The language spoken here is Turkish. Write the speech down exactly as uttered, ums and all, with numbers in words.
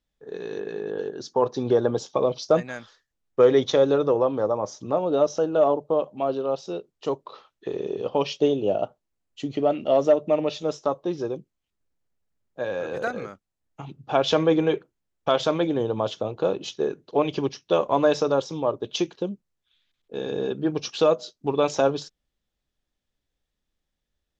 e, Sporting'i elemesi falan fistan. Aynen. Böyle hikayeleri de olan bir adam aslında ama Galatasaray'la Avrupa macerası çok e, hoş değil ya. Çünkü ben Gazi Alkmaar maçını statta izledim. Neden E, mi? Perşembe günü Perşembe günüydü maç kanka. İşte on iki buçukta anayasa dersim vardı. Çıktım. E, bir buçuk saat buradan servis